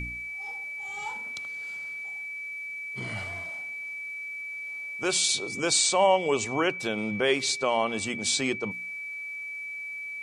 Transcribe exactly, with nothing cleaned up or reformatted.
This, this song was written based on, as you can see at the